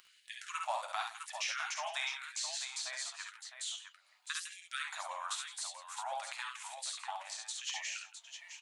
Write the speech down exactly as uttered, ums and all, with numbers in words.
put upon the back of insurance all the units, all the units, the new bank, however, for all the county, all the county's institutions.